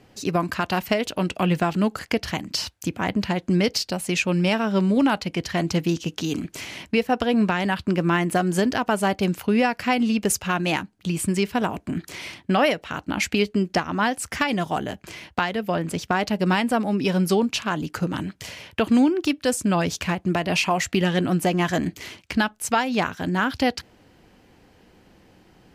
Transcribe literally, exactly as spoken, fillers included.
Yvonne Katterfeld und Oliver Wnuck getrennt. Die beiden teilten mit, dass sie schon mehrere Monate getrennte Wege gehen. Wir verbringen Weihnachten gemeinsam, sind aber seit dem Frühjahr kein Liebespaar mehr, ließen sie verlauten. Neue Partner spielten damals keine Rolle. Beide wollen sich weiter gemeinsam um ihren Sohn Charlie kümmern. Doch nun gibt es Neuigkeiten bei der Schauspielerin und Sängerin. Knapp zwei Jahre nach der